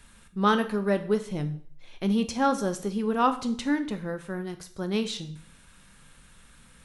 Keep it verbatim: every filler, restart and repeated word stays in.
Monica read with him, and he tells us that he would often turn to her for an explanation.